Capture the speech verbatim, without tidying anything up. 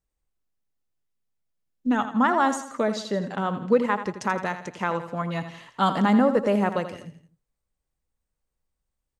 Now, my last question um, would have to tie back to California. Um, and I know that they have like